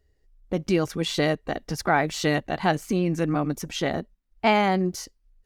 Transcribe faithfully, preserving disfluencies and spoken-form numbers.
that deals with shit, that describes shit, that has scenes and moments of shit. And